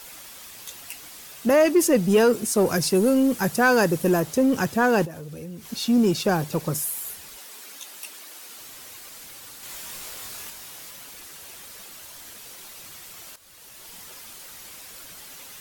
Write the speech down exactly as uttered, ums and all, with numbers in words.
ɗaya bisa biyar sau ashirin a tara da talatin a tara da arba'in shi ne sha takwas.